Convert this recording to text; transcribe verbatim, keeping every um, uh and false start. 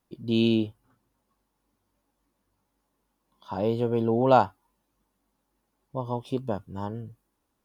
ดีใครจะไปรู้ล่ะว่าเขาคิดแบบนั้น